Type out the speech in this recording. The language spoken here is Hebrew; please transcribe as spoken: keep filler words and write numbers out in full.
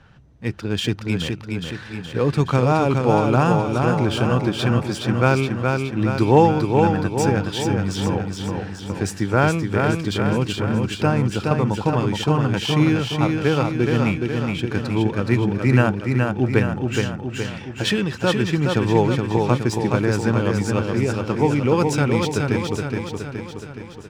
את רשת ג' לאות הוקרה על פועלה הוחלט לשנות את שם הפסטיבל לדרור למנצח של מזמור. הפסטיבל ב-אלף תשע מאות שמונים ושתיים זכה במקום הראשון השיר הפרח בגני שכתבו אביב מדינה ובן. השיר נכתב לפי משבורי, כוכב פסטיבלי הזמר המזרחי, אך תבורי לא רצה להשתתף.